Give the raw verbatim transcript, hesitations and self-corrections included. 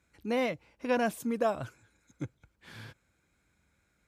네, 해가 났습니다.